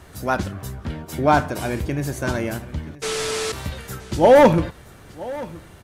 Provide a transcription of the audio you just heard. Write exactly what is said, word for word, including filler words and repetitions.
Cuatro. Cuatro. A ver quiénes están allá. ¡Wow!